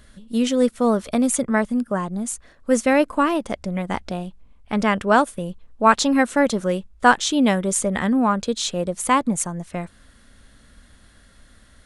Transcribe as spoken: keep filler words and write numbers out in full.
usually full of innocent mirth and gladness, was very quiet at dinner that day, and Aunt Wealthy, watching her furtively, thought she noticed an unwonted shade of sadness on the fair